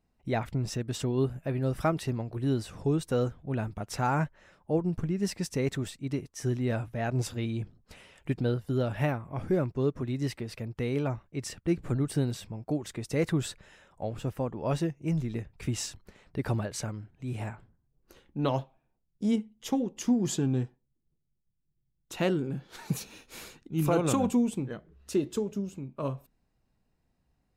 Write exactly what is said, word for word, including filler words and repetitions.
I aftenens episode er vi nået frem til Mongoliets hovedstad Ulaanbaatar og den politiske status i det tidligere verdensrige. Lyt med videre her og hør om både politiske skandaler, et blik på nutidens mongolske status, og så får du også en lille quiz. Det kommer alt sammen lige her. Nå, i to tusind-tallene, fra to tusind ja. til to tusind og